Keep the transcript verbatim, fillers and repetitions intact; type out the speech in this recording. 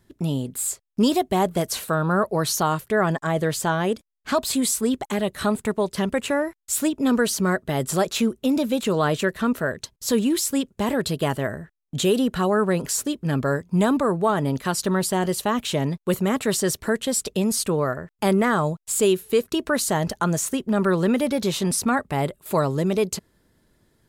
needs. Need a bed that's firmer or softer on either side? Helps you sleep at a comfortable temperature? Sleep Number Smart Beds let you individualize your comfort, so you sleep better together. J D Power ranks Sleep Number number one in customer satisfaction with mattresses purchased in-store. And now, save fifty percent on the Sleep Number Limited Edition Smart Bed for a limited time.